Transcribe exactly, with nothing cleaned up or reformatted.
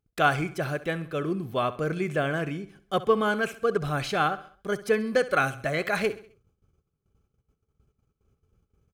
काही चाहत्यांकडून वापरली जाणारी अपमानास्पद भाषा प्रचंड त्रासदायक आहे.